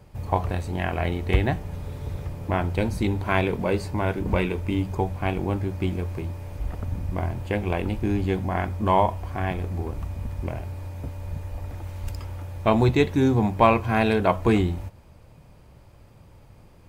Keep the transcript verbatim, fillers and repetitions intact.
khó tại nhà lại như thế nè bạn chẳng xin hai lượng bảy mà được bảy lượng pi cô hai lượng được pi lượng pi bạn chẳng lấy nó cứ dương bạn đó hai lượng buồn bạn và mỗi tiết cứ vòng pal hai lượng đọc pi